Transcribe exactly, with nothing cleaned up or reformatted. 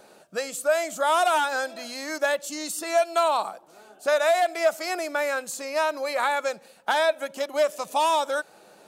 These things write I unto you, that ye sin not. Said, and if any man sin, we have an advocate with the Father.